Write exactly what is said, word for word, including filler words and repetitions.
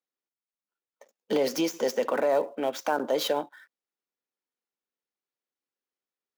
Les llistes de correu, no obstant això,